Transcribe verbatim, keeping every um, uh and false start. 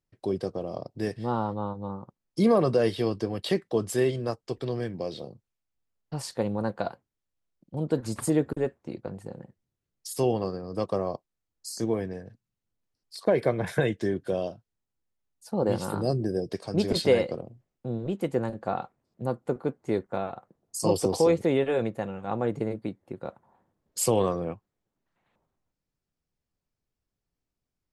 結構いたから。で、まあまあま今の代表ってもう結構全員納得のメンバーじゃん。あ。確かにもうなんか、ほんと実力でっていう感じだよね。そうなのよ。だから、すごいね、深い考えないというか、そうだ見ててなよな。んでだよって感じ見がてて、しないから。うん、見ててなんか、納得っていうか、もそうっとこういう人そうそう。入れるみたいなのがあまり出にくいっていうか、そうなのよ。